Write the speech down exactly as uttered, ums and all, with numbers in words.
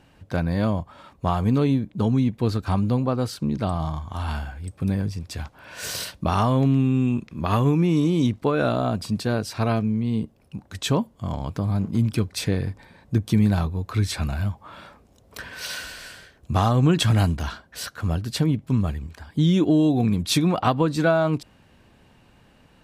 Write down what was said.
있다네요. 마음이 너무 이뻐서 감동받았습니다. 아, 이쁘네요, 진짜. 마음, 마음이 이뻐야 진짜 사람이, 그쵸? 어, 어떤 인격체 느낌이 나고 그렇잖아요. 마음을 전한다. 그 말도 참 이쁜 말입니다. 이오오공님, 지금 아버지랑